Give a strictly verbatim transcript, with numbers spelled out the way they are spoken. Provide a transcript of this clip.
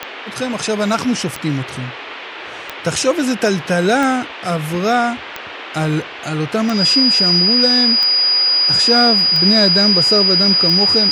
אתכם, עכשיו אנחנו שופטים אתכם. תחשוב איזה טלטלה עברה על, על אותם אנשים שאמרו להם, עכשיו בני אדם בשר ודם כמוכם,